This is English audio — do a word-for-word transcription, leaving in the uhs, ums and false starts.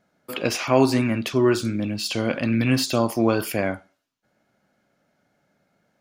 He served as Housing and Tourism Minister and Minister of Welfare.